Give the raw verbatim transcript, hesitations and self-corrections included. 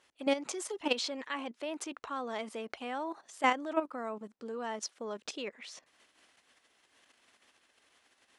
In anticipation, I had fancied Paula as a pale, sad little girl with blue eyes full of tears.